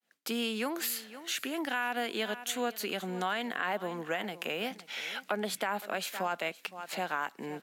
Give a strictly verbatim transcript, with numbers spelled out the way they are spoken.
Die Jungs spielen gerade ihre Tour zu ihrem neuen Album Renegade und ich darf euch vorweg verraten,